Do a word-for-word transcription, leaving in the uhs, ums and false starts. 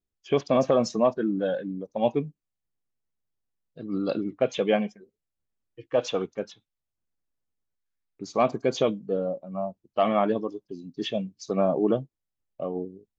شفت مثلا صناعة ال- الطماطم، ال- الكاتشب يعني في الكاتشب الكاتشب في صناعة الكاتشب، آه، أنا كنت عامل عليها برضه برزنتيشن في سنة أولى أو